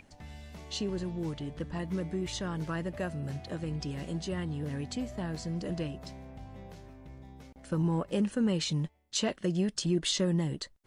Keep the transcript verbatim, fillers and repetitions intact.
She was awarded the Padma Bhushan by the Government of India in January two thousand eight. For more information, check the YouTube show note.